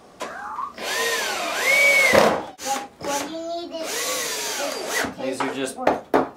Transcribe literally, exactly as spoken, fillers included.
What, what do you need this, this These are just